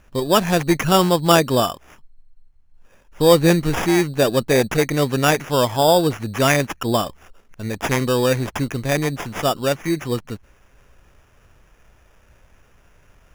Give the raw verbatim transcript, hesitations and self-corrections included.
But what has become of my glove? Thor then perceived that what they had taken overnight for a haul was the giant's glove, and the chamber where his two companions had sought refuge was the